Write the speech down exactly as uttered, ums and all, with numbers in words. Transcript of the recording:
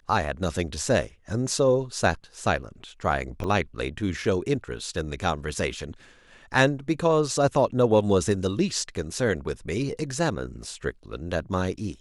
I had nothing to say, and so sat silent, trying politely to show interest in the conversation, and because I thought no one was in the least concerned with me, examined Strickland at my ease.